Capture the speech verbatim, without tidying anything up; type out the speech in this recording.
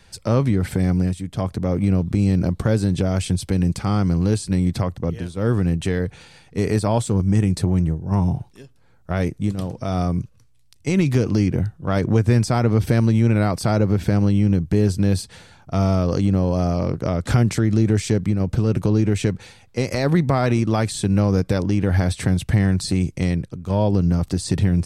of your family, as you talked about, you know, being a present, Josh, and spending time and listening. You talked about yeah. deserving it, Jared. It's also admitting to when you're wrong, yeah. right? You know, um, any good leader, right, within inside of a family unit, outside of a family unit, business, uh, you know, uh, uh, country leadership, you know, political leadership. Everybody likes to know that that leader has transparency and gall enough to sit here and